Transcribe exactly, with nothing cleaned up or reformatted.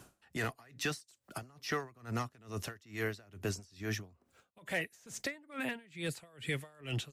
you know, I just, I'm not sure we're going to knock another thirty years out of business as usual. Okay, Sustainable Energy Authority of Ireland has